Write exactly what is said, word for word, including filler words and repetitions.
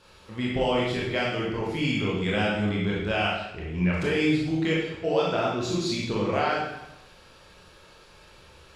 Poi cercando il profilo di Radio Libertà in Facebook o andando sul sito radio